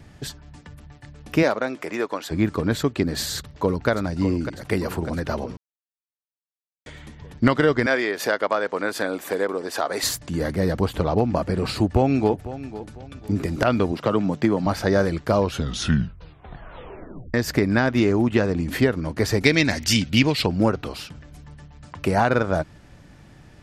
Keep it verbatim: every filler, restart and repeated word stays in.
¿Qué habrán querido conseguir con eso quienes colocaran allí aquella furgoneta bomba? No creo que nadie sea capaz de ponerse en el cerebro de esa bestia que haya puesto la bomba, pero supongo, intentando buscar un motivo más allá del caos en sí, es que nadie huya del infierno, que se quemen allí, vivos o muertos, que ardan